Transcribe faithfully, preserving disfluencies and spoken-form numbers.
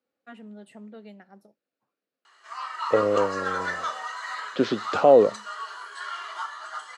啊什么的全部都给拿走。呃，这是一套了。